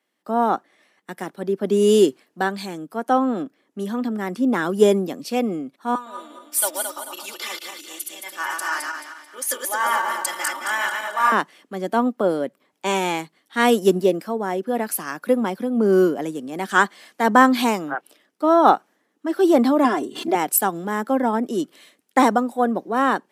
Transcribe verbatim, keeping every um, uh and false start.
ก็อากาศพอดีพอดีบางแห่งก็ต้องมีห้องทำงานที่หนาวเย็นอย่างเช่นห้องสวทของวิทยุไทย พี บี เอส เนี่ยนะคะอาจารย์รู้สึกว่ามันจะหนาวมากเพราะว่ามันจะต้องเปิดแอร์ให้เย็นๆเข้าไว้เพื่อรักษาเครื่องไม้เครื่องมืออะไรอย่างเงี้ยนะคะแต่บางแห่งก็ไม่ค่อยเย็นเท่าไหร่แดดส่องมาก็ร้อนอีกแต่บางคนบอกว่า